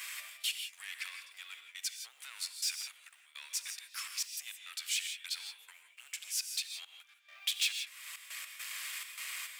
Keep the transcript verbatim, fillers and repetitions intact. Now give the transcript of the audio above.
Keep raycasting eliminates one thousand seven hundred worlds and increases the amount of sheet metal from one hundred seventy-one to